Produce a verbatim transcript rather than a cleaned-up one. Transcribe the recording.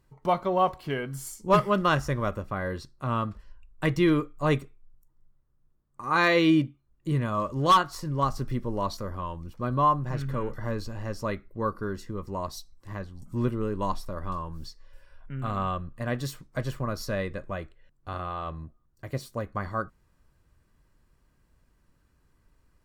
Buckle up, kids. one, one last thing about the fires. Um, I do, like, I, you know, lots and lots of people lost their homes. My mom has, mm-hmm. co has, has like, workers who have lost, has literally lost their homes. Mm-hmm. Um, and I just, I just want to say that, like, um, I guess, like, my heart